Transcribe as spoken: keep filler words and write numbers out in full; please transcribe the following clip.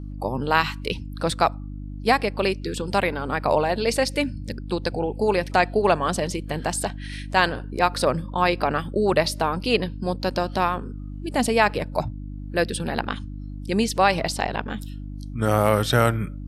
jääkiekkoon lähti? Koska jääkiekko liittyy sun tarinaan aika oleellisesti. Tuutte kuulijat tai kuulemaan sen sitten tässä tämän jakson aikana uudestaankin. Mutta tota, miten se jääkiekko löytyi sun elämään? Ja missä vaiheessa elämää? No se on